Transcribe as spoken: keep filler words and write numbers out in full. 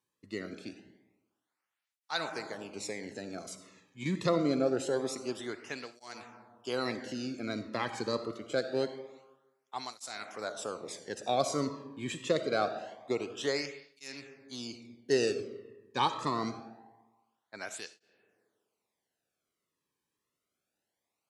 a guarantee. I don't think I need to say anything else. You tell me another service that gives you a ten to one guarantee and then backs it up with your checkbook, I'm going to sign up for that service. It's awesome. You should check it out. Go to J N E bid dot com, and that's it.